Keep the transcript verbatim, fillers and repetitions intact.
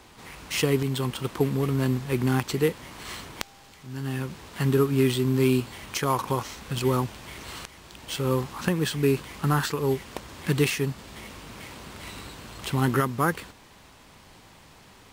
shavings onto the pump wood and then ignited it, and then I ended up using the char cloth as well. So I think this will be a nice little addition to my grab bag.